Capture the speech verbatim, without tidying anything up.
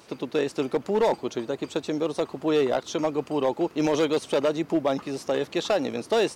To tutaj jest tylko pół roku, czyli taki przedsiębiorca kupuje jacht, trzyma go pół roku i może go sprzedać i pół bańki zostaje w kieszeni, więc to jest